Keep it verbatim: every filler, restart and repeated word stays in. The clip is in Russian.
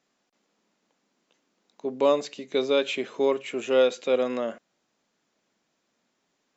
кубанский казачий хор чужая сторона